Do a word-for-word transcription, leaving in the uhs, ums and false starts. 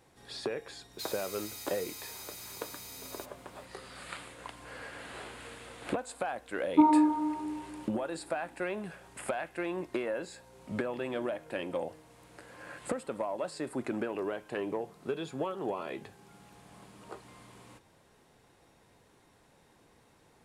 six, seven, eight. Let's factor eight. What is factoring? Factoring is building a rectangle. First of all, let's see if we can build a rectangle that is one wide.